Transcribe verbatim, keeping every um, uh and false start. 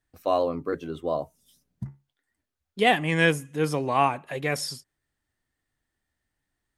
following Bridget as well. Yeah, I mean, there's there's a lot. I guess